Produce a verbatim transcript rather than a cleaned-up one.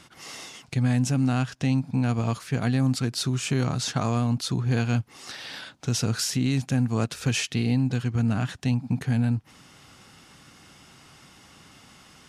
gemeinsam nachdenken, aber auch für alle unsere Zuschauer und Zuhörer, dass auch sie dein Wort verstehen, darüber nachdenken können.